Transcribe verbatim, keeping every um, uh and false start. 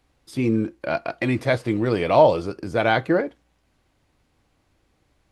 seen uh, any testing really at all. Is it, is that accurate?